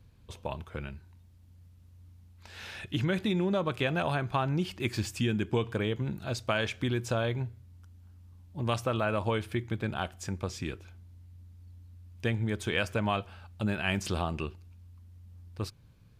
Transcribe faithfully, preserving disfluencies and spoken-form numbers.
ausbauen können. Ich möchte Ihnen nun aber gerne auch ein paar nicht existierende Burggräben als Beispiele zeigen und was da leider häufig mit den Aktien passiert. Denken wir zuerst einmal an den Einzelhandel. Das